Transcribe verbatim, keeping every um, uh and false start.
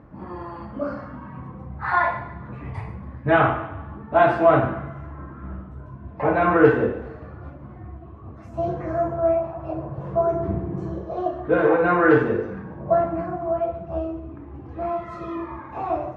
Now, last one. What number is it? six hundred forty-eight. Good. What number is it? one hundred ninety-eight.